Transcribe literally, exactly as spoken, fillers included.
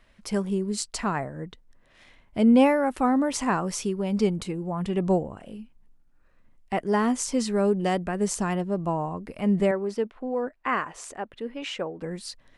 till he was tired, and ne'er a farmer's house he went into wanted a boy. At last his road led by the side of a bog, and there was a poor ass up to his shoulders,